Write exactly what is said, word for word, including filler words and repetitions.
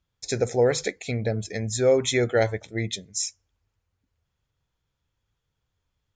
to the floristic kingdoms in zoogeographic regions.